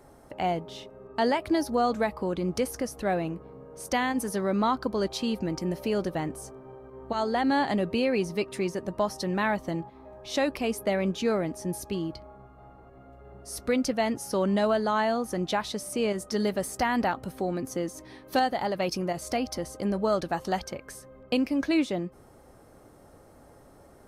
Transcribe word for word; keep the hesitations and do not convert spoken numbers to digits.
Edge. Alekna's world record in discus throwing stands as a remarkable achievement in the field events, while Lemma and Obiri's victories at the Boston Marathon showcased their endurance and speed. Sprint events saw Noah Lyles and Jascha Sears deliver standout performances, further elevating their status in the world of athletics. In conclusion,